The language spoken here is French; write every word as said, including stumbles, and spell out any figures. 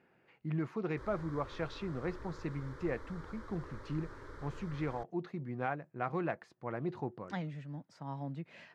Il ne faudrait pas vouloir chercher une responsabilité à tout prix, conclut-il, en suggérant au tribunal la relaxe pour la métropole. Et le jugement sera rendu